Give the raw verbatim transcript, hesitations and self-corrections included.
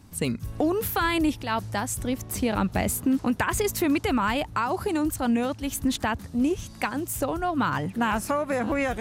Unfein, ich glaube, das trifft es hier am besten. Und das ist für Mitte Mai auch in unserer nördlichsten Stadt nicht ganz so normal. Na, so wie heuer